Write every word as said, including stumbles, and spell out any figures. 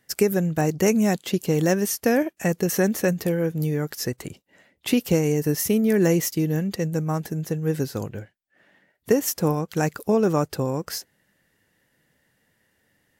It's given by Degna Chike Levister at the Zen Center of New York City. Chike is a senior lay student in the Mountains and Rivers Order. This talk, like all of our talks,